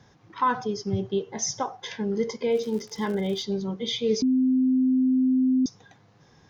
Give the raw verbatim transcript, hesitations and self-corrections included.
Parties may be estopped from litigating determinations on issues